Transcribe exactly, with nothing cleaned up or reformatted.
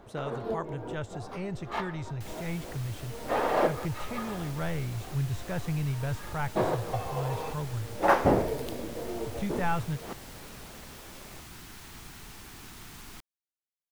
So the Department of Justice and Securities and Exchange Commission have continually raised when discussing any best practices compliance program. two thousand